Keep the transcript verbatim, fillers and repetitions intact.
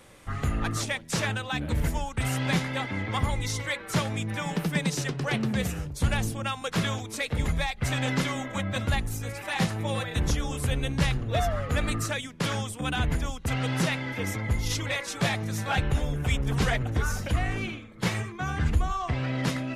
I check cheddar like a food inspector. My homie Strick told me, dude, finish your breakfast. So that's what I'ma do, take you back to the dude with the Lexus. Fast forward the jewels and the necklace. Let me tell you dudes what I do to protect this. Shoot at you actors like movie directors.